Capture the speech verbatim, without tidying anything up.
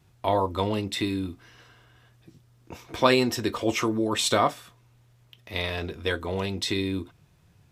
are going to play into the culture war stuff, and they're going to